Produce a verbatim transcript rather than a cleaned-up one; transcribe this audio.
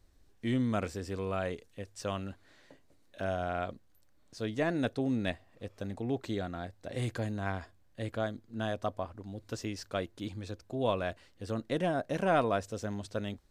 ymmärsi sillai, että se on, ää, se on jännä tunne, että niin kuin lukijana, että ei kai nää, ei kai nää tapahdu, mutta siis kaikki ihmiset kuolee. Ja se on erä, eräänlaista semmoista niin